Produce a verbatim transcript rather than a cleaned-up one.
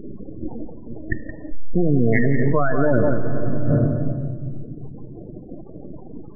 新年快乐！